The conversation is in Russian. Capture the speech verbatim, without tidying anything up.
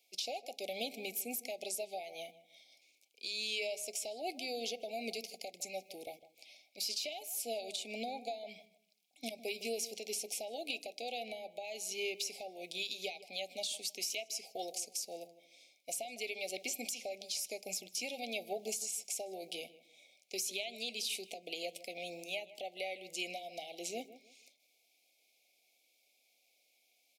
человек, который имеет медицинское образование. И сексология уже, по-моему, идет как ординатура. Но сейчас очень много появилось вот этой сексологии, которая на базе психологии, и я к ней отношусь, то есть я психолог-сексолог. На самом деле у меня записано психологическое консультирование в области сексологии. То есть я не лечу таблетками, не отправляю людей на анализы.